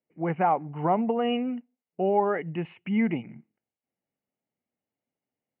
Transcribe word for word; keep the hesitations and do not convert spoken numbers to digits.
without grumbling or disputing.